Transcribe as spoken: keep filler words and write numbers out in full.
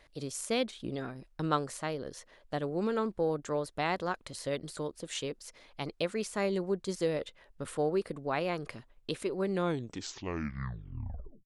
It is said, you know, among sailors, that a woman on board draws bad luck to certain sorts of ships, and every sailor would desert before we could weigh anchor if it were known this lady